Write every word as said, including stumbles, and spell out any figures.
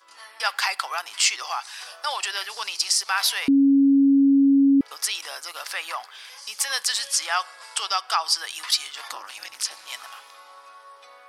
要开口让你去的话，那我觉得如果你已经十八岁，有自己的这个费用，你真的就是只要做到告知的义务，其实就够了，因为你成年了嘛。